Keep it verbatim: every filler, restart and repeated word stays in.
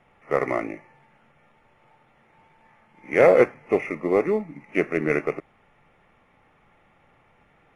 в кармане. Я это то, что говорю, те примеры, которые